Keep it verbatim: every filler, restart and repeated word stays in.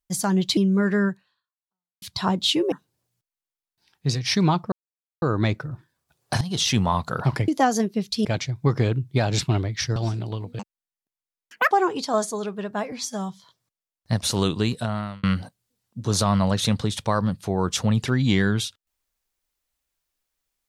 the Sonotine murder of Todd Schumacher. Is it Schumacher or Maker? I think it's Schumacher. Okay. twenty fifteen. Gotcha. We're good. Yeah, I just want to make sure in a little bit. Why don't you tell us a little bit about yourself? Absolutely. Um, was on the Lexington Police Department for twenty-three years.